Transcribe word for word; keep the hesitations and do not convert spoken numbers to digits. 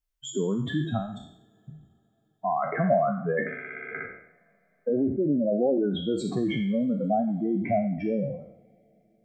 Storing two times. Aw, oh, come on, Vic. They were sitting in a lawyer's visitation room at the Miami-Dade County Jail.